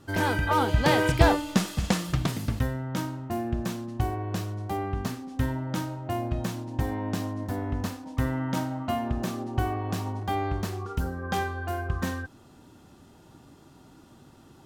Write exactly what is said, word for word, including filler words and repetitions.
Come on, let's go!